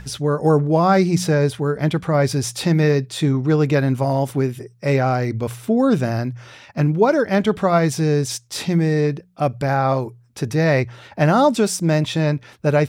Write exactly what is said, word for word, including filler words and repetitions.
Where, or why, he says, were enterprises timid to really get involved with A I before then? And what are enterprises timid about today? And I'll just mention that I